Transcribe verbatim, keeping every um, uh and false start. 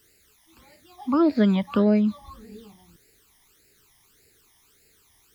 Был занятой.